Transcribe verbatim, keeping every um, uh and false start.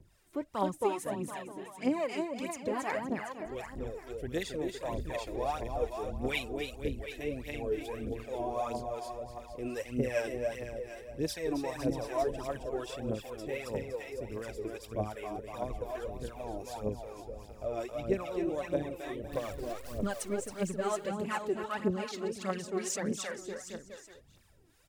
Football, Football season, and, and it gets better. With the traditional crawfish, a lot of weight, weight, weight, fingers and claws in the head. This animal has a larger proportion of tail to the rest of its body, and the claws are fairly small, so uh, you get a little more bang for your buck. Let's recently developed a captive population as far as research.